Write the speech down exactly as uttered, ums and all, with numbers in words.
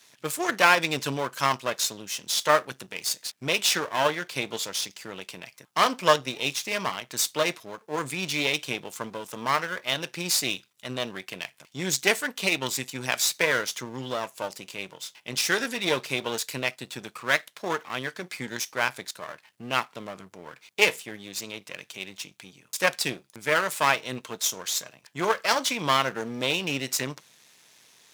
Before diving into more complex solutions, start with the basics. Make sure all your cables are securely connected. Unplug the H D M I, DisplayPort, or V G A cable from both the monitor and the P C, and then reconnect them. Use different cables if you have spares to rule out faulty cables. Ensure the video cable is connected to the correct port on your computer's graphics card, not the motherboard, if you're using a dedicated G P U. Step two. Verify input source settings. Your L G monitor may need its input